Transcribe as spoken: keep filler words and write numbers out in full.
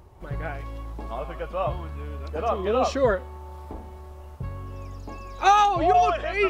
My guy. Oh, I think that's up. Oh, dude, that's get up, a little get up. short. Oh, oh you okay?